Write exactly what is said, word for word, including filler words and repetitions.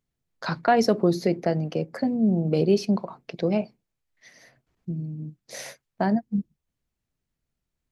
가까이서 볼 수 있다는 게 큰 메리트인 것 같기도 해. 음, 나는